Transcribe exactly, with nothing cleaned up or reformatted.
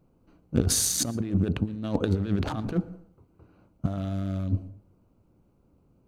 uh, somebody that we know as a vivid hunter. Uh,